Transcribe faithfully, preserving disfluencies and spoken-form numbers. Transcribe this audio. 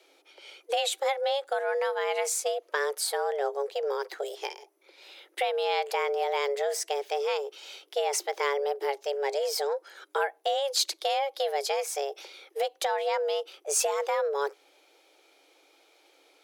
देश भर में कोरोना वायरस से पाँच सौ लोगों की मौत हुई है। प्रीमियर डैनियल एंड्रूज कहते हैं कि अस्पताल में भर्ती मरीजों और एज्ड केयर की वजह से विक्टोरिया में ज्यादा मौत